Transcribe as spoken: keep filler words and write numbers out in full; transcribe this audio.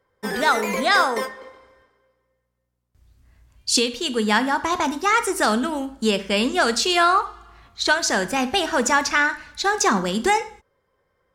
跳跳。学屁股摇摇摆摆的鸭子走路也很有趣哦，双手在背后交叉，双脚微蹲。